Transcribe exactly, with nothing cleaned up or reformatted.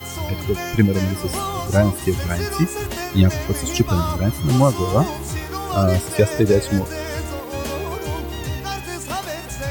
Като, примерно, с границите в граници и някакъв път с чупане на граници на моя глава, а, с тя сте идея, че